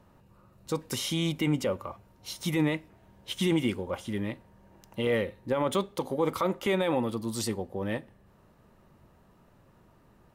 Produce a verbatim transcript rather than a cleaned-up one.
ちょっと引いてみちゃうか。引きでね。引きで見ていこうか、引きでね。ええー、じゃあまあちょっとここで関係ないものをちょっと映していこう、こうね。